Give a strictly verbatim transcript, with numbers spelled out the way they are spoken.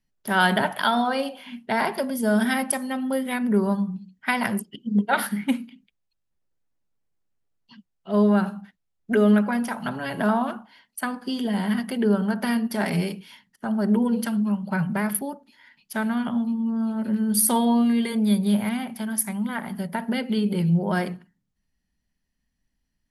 Trời đất ơi, đã cho bây giờ hai trăm năm mươi gram đường, hai lạng rưỡi đó. Ừ, đường là quan trọng lắm đó. Đó. Sau khi là cái đường nó tan chảy, xong rồi đun trong vòng khoảng ba phút cho nó ừ, sôi lên nhẹ nhẹ cho nó sánh lại rồi tắt bếp đi để nguội.